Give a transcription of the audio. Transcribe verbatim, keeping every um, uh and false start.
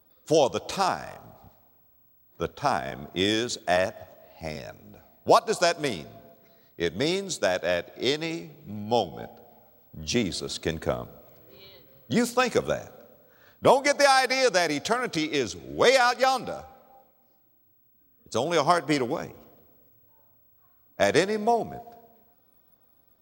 For the time, the time is at hand. What does that mean? It means that at any moment, Jesus can come. You think of that. Don't get the idea that eternity is way out yonder. It's only a heartbeat away. At any moment,